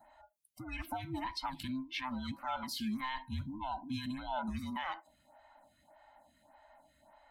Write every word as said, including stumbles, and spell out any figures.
three to five minutes, I can generally promise you that it won't be any longer than that.